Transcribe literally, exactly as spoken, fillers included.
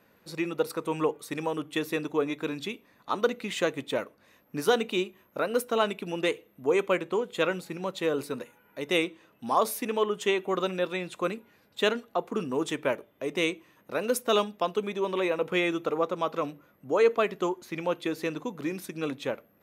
శ్రీను దర్శకత్వంలో సినిమాను చేసేందుకు అంగీకరించి అందరికీ షాక్ ఇచ్చాడు. నిజానికి రంగస్థలానికి ముందే బోయపాటితో చరణ్ సినిమా చేయాల్సిందే. అయితే మాస్ సినిమాలు చేయకూడదని నిర్ణయించుకొని చరణ్ అప్పుడు నో చెప్పాడు. అయితే రంగస్థలం పంతొమ్మిది వందల ఎనభై ఐదు తర్వాత మాత్రం బోయపాటితో సినిమా చేసేందుకు గ్రీన్ సిగ్నల్ ఇచ్చాడు.